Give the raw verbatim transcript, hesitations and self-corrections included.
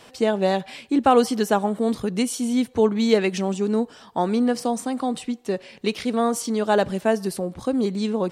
Pierre Vert. Il parle aussi de sa rencontre décisive pour lui avec Jean Giono. En mille neuf cent cinquante-huit, l'écrivain signera la préface de son premier livre